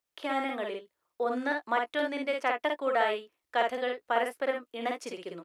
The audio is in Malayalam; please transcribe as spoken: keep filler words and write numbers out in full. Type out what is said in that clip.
ആഖ്യാനങ്ങളിൽ ഒന്ന് മറ്റൊന്നിന്റെ ചട്ടക്കൂടായി കഥകൾ പരസ്പരം ഇണച്ചിരിക്കുന്നു.